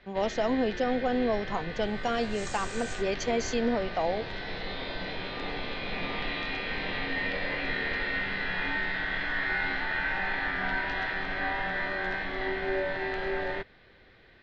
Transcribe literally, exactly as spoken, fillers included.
我想去將軍澳唐俊街，要搭乜嘢車先去到？